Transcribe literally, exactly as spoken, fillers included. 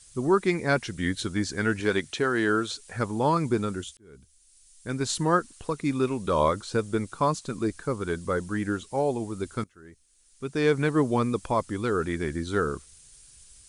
The working attributes of these energetic terriers have long been understood, and the smart, plucky little dogs have been constantly coveted by breeders all over the country, but they have never won the popularity they deserve.